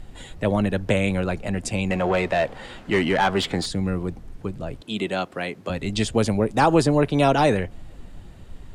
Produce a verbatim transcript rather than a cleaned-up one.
that wanted to bang or like entertain in a way that your your average consumer would would like eat it up, right? But it just wasn't work. That wasn't working out either.